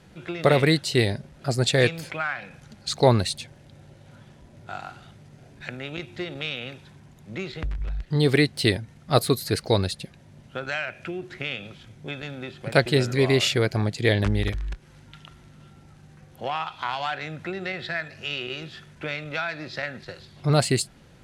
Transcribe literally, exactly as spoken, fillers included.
Праврити означает склонность. Нивритти — отсутствие склонности. Так есть две вещи в этом материальном мире. У нас есть